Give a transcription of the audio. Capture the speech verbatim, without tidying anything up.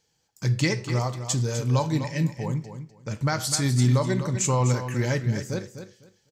A GET route to the login endpoint that maps to the login controller create method